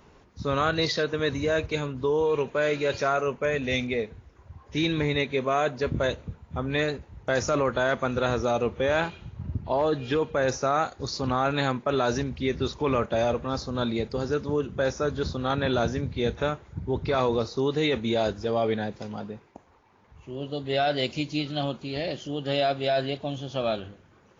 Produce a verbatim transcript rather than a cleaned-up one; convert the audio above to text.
सोनार ने शर्त में दिया कि हम दो रुपए या चार रुपए लेंगे। तीन महीने के बाद जब पै, हमने पैसा लौटाया पंद्रह हज़ार रुपया, और जो पैसा उस सुनार ने हम पर लाजिम किए तो उसको लौटाया और अपना सोना लिया, तो हज़रत वो पैसा जो सुनार ने लाजिम किया था वो क्या होगा, सूद है या ब्याज? जवाब इनायत फरमा दे। सूद और ब्याज एक ही चीज़ ना होती है? सूद है या ब्याज, ये कौन सा सवाल है?